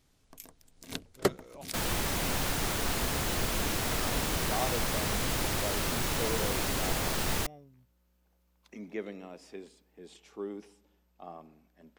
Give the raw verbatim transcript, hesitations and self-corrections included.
Äh, auch in giving us his his truth um, and